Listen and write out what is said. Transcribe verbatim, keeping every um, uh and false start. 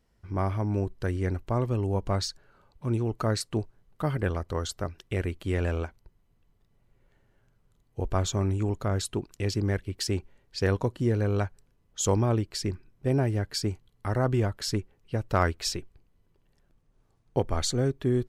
Maahanmuuttajien palveluopas on julkaistu kahdellatoista eri kielellä. Opas on julkaistu esimerkiksi selkokielellä, somaliksi, venäjäksi, arabiaksi ja taiksi. Opas löytyy